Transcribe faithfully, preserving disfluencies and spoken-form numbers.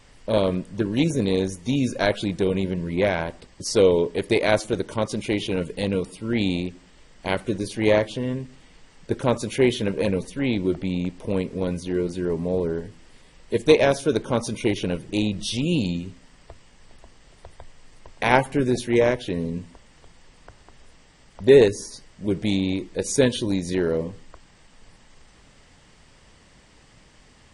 Um, the reason is these actually don't even react. So if they ask for the concentration of N O three after this reaction, the concentration of N O three would be zero point one zero zero molar. If they ask for the concentration of A G after this reaction, this would be essentially zero.